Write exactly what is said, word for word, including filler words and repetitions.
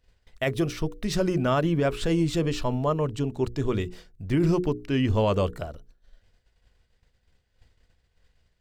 একজন শক্তিশালী নারী ব্যবসায়ী হিসেবে সম্মান অর্জন করতে হলে দৃঢ়প্রত্যয়ী হওয়া দরকার।